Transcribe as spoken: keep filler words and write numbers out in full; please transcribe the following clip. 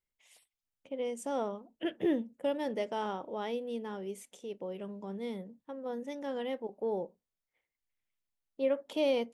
그래서 그러면 내가 와인이나 위스키 뭐 이런 거는 한번 생각을 해 보고 이렇게